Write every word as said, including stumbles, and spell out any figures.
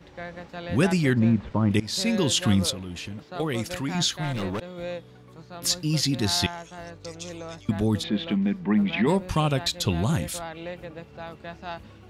Whether your needs find a single-screen solution or a three-screen array, it's easy to see a board system that brings your product to life.